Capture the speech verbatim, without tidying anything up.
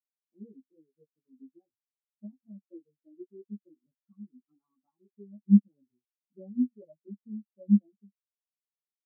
and irresistible results. Sometimes saving thirty-three percent with time on all body care and clothing. Then get a fifteen step message